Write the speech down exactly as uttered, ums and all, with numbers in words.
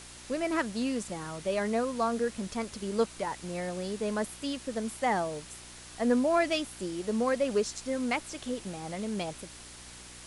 Women have views now. They are no longer content to be looked at merely. They must see for themselves. And the more they see, the more they wish to domesticate man and emancipate